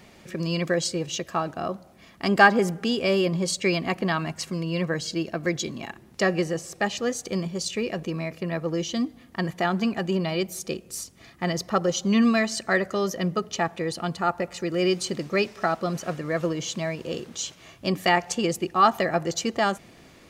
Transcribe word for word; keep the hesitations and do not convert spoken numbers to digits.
from the University of Chicago and got his B A in History and Economics from the University of Virginia. Doug is a specialist in the history of the American Revolution and the founding of the United States, and has published numerous articles and book chapters on topics related to the great problems of the Revolutionary Age. In fact, he is the author of the two thousand